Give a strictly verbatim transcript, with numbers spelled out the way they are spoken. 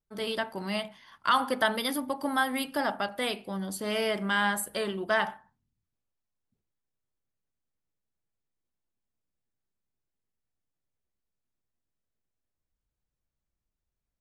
dónde ir a comer, aunque también es un poco más rica la parte de conocer más el lugar.